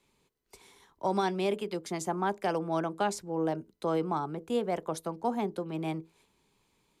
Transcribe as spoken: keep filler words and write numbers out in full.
Oman merkityksensä matkailumuodon kasvulle toi maamme tieverkoston kohentuminen